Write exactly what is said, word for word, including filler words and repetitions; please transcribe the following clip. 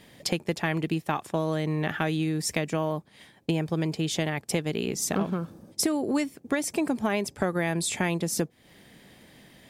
take the time to be thoughtful in how you schedule the implementation activities. So, mm-hmm. so with risk and compliance programs trying to support